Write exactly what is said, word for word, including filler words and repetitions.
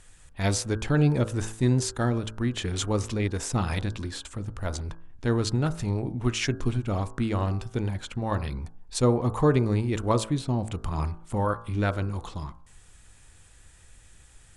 As the turning of the thin scarlet breeches was laid aside, at least for the present, there was nothing which should put it off beyond the next morning, so accordingly it was resolved upon for eleven o'clock.